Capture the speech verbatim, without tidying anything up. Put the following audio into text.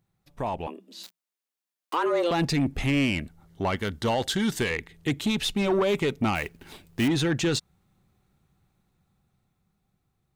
problems. Unrelenting pain, like a dull toothache. It keeps me awake at night. These are just